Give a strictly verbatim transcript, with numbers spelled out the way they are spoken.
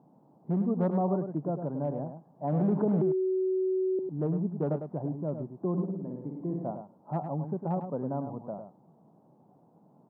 हिंदू धर्मावर टीका करणाऱ्या अँग्लिकन लैंगिक दडपशाहीच्या विक्टोरियन नैतिकतेचा हा अंशतः परिणाम होता.